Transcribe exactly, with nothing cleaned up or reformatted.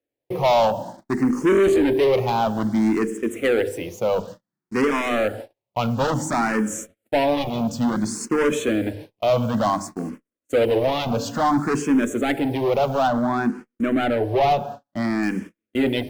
call, the conclusion that they would have would be it's, it's heresy. So they are, on both sides, falling into a distortion of the gospel. So the one, the strong Christian that says, I can do whatever I want, no matter what, and it,